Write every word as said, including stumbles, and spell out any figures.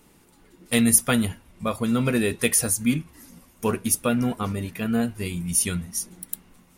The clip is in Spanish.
En España, bajo el nombre de Texas Bill, por Hispano Americana de Ediciones.